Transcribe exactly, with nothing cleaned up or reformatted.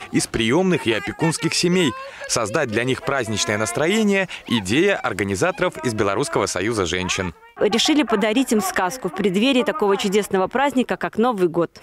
из приемных и опекунских семей. Создать для них праздничное настроение – идея организаторов из Белорусского союза женщин. Решили подарить им сказку в преддверии такого чудесного праздника, как Новый год.